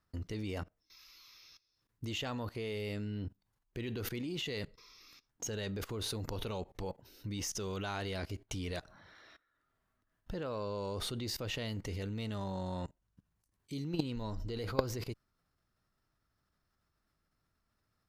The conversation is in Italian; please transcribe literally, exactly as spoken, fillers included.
via. Diciamo che mh, periodo felice sarebbe forse un po' troppo, visto l'aria che tira, però soddisfacente che almeno il minimo delle cose che